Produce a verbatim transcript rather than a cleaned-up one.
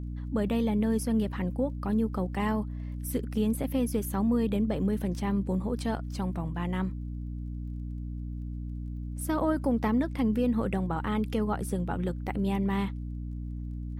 Bởi đây là nơi doanh nghiệp Hàn Quốc có nhu cầu cao, dự kiến sẽ phê duyệt sáu mươi đến bảy mươi phần trăm vốn hỗ trợ trong vòng ba năm. Seoul cùng tám nước thành viên Hội đồng Bảo an kêu gọi dừng bạo lực tại Myanmar.